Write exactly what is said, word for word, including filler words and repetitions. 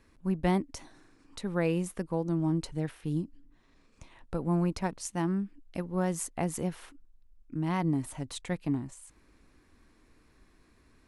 We bent to raise the golden one to their feet, but when we touched them, it was as if madness had stricken us.